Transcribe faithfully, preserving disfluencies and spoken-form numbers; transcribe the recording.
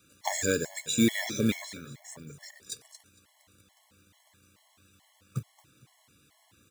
I heard a huge humming from the pit.